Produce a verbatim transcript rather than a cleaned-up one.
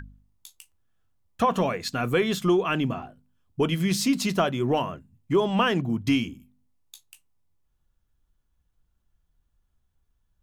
Tortoise na very slow animal, but if you see cheetah dey run, your mind go dey.